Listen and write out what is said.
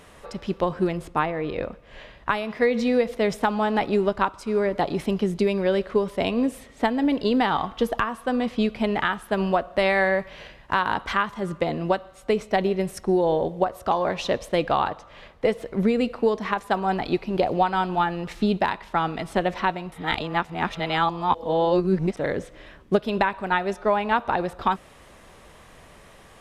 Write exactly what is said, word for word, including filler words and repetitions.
to people who inspire you. I encourage you, if there's someone that you look up to or that you think is doing really cool things, send them an email. Just ask them if you can ask them what their uh, path has been, what they studied in school, what scholarships they got. It's really cool to have someone that you can get one-on-one feedback from instead of having looking back when I was growing up, I was constantly